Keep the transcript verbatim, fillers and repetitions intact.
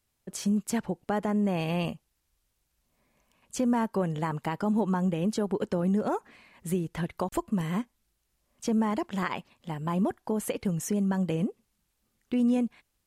진짜 복 받았네. Chứ mà còn làm cả công hộp mang đến cho bữa tối nữa. Dì thật có phúc mà. Chứ mà đáp lại là mai mốt cô sẽ thường xuyên mang đến. Tuy nhiên,